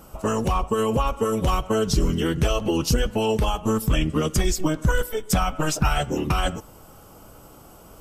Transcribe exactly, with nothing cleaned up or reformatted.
Whopper, Whopper, Whopper, Whopper, Junior, Double, Triple, Whopper, Flame Grill, taste with perfect toppers. I will, I will.